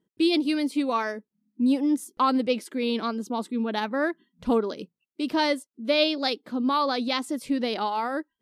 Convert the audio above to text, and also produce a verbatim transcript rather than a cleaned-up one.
be Inhumans who are mutants on the big screen, on the small screen, whatever, totally. Because they, like Kamala, yes, it's who they are,